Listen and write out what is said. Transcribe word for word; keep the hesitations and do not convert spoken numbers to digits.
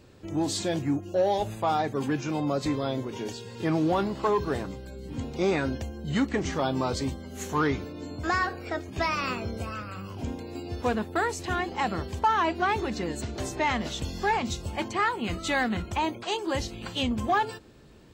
We'll send you all five original Muzzy languages in one program, and you can try Muzzy free. For the first time ever, five languages, Spanish, French, Italian, German, and English in one